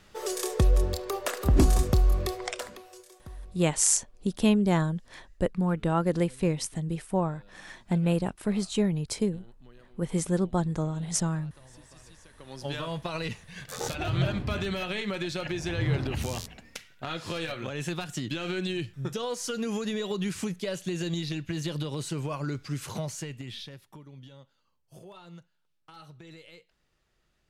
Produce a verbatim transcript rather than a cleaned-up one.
Yes, he came down, but more doggedly fierce than before, and made up for his journey too, with his little bundle on his arm. On va en parler. Ça n'a même pas démarré, il m'a déjà baisé la gueule deux fois. Incroyable. Bon, allez, c'est parti. Bienvenue. Dans ce nouveau numéro du Footcast, les amis, j'ai le plaisir de recevoir le plus français des chefs colombiens, Juan Arbelé.